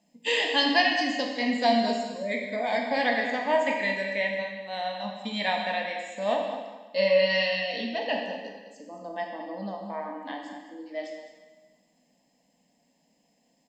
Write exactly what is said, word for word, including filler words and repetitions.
Ancora ci sto pensando su, ecco, ancora questa fase credo che non, non finirà per adesso. Eh, il bello è che secondo me quando uno fa analisi universitaria